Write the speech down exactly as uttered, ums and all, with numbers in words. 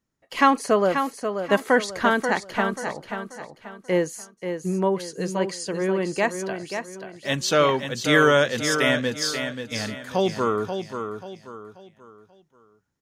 Council of, Council of the first contact the first council, council, council is is most is like Saru and Gestar, and so yeah. Adira and Stamets and Culber